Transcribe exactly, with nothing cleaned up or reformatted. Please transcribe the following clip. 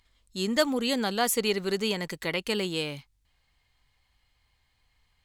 இந்த முறையும் நல்லாசிரியர் விருது எனக்கு கிடைக்கலையே.